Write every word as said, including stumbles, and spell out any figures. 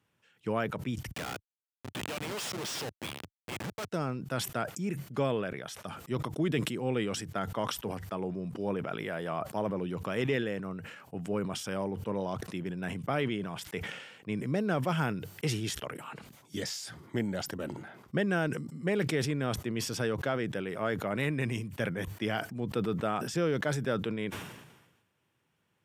jo aika pitkään. Ja niin jos sulle sopii, niin hypätään tästä I R C-galleriasta, joka kuitenkin oli jo sitä kaksituhattaluvun puoliväliä ja palvelu, joka edelleen on, on voimassa ja ollut todella aktiivinen näihin päiviin asti, niin mennään vähän esihistoriaan. Yes, minne asti mennään? Mennään melkein sinne asti, missä sä jo kävit, eli aikaan ennen internettiä, mutta tota, se on jo käsitelty, niin